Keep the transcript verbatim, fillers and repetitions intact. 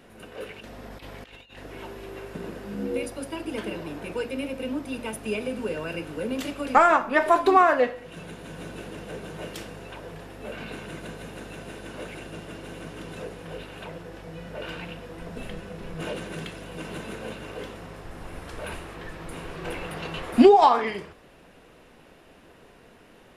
Per spostarti lateralmente puoi tenere premuti i tasti L due o R due mentre corri. Ah, mi ha fatto male! Muori!